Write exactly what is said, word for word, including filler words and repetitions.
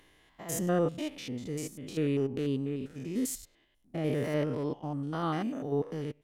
has no objection to this material being reproduced, made available online or